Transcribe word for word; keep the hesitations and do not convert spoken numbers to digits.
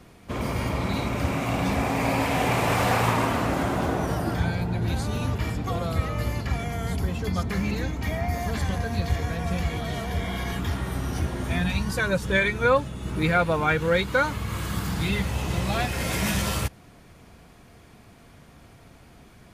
And then we see we got a special button here. The first button is to maintain the light. And inside the steering wheel, we have a vibrator. If the light